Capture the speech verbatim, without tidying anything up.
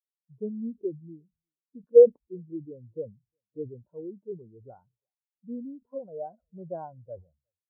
जोंनि केकनि सिक्रेट इनग्रेडियेंटजों गोजोनथावै गोमोयोब्ला बेनि थावनाया मोजां जागोन।